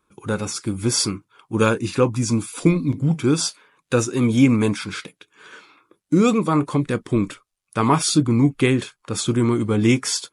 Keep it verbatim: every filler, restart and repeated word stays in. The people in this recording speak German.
oder das Gewissen oder ich glaube diesen Funken Gutes, das in jedem Menschen steckt. Irgendwann kommt der Punkt, da machst du genug Geld, dass du dir mal überlegst,